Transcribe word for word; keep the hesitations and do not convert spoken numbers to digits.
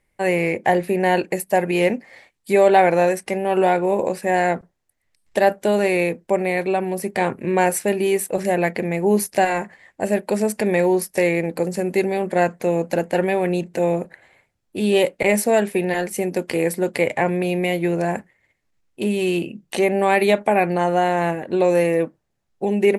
de al final estar bien. Yo la verdad es que no lo hago, o sea, trato de poner la música más feliz, o sea, la que me gusta, hacer cosas que me gusten, consentirme un rato, tratarme bonito y e- eso al final siento que es lo que a mí me ayuda y que no haría para nada lo de hundirme